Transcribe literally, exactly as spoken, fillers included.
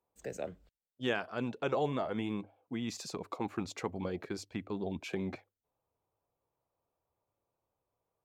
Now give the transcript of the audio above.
goes on. Yeah, and, and on that, I mean, we used to sort of conference troublemakers, people launching